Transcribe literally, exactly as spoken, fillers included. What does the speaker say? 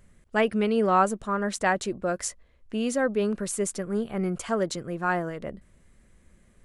Like many laws upon our statute books, these are being persistently and intelligently violated.